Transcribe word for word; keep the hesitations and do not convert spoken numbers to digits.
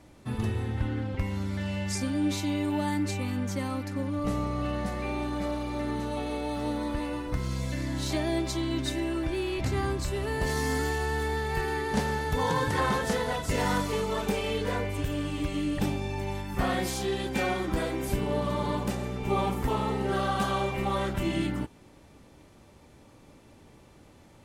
心事完全交托，甚至出一张嘴。我靠着他加给我力量的，凡事都能做，我风浪我的